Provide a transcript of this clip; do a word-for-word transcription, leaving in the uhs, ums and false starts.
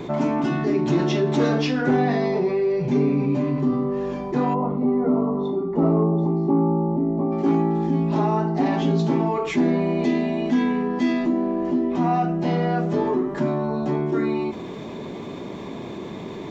They get you to train your heroes with ghosts. Hot ashes for training, hot air for a cool breeze.